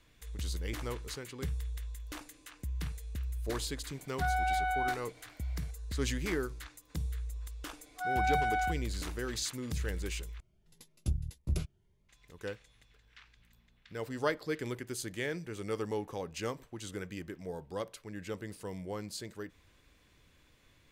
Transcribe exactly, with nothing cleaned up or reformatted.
which is an eighth note essentially, four sixteenth notes, which is a quarter note. So as you hear, when we're jumping between these, is a very smooth transition. Okay? Now if we right click and look at this again, there's another mode called jump, which is going to be a bit more abrupt when you're jumping from one sync rate